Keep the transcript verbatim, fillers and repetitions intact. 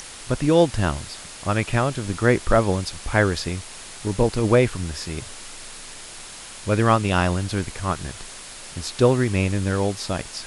But the old towns, on account of the great prevalence of piracy, were built away from the sea, whether on the islands or the continent, and still remain in their old sites.